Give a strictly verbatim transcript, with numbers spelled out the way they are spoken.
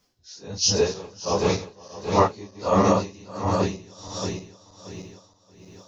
Instead of the market,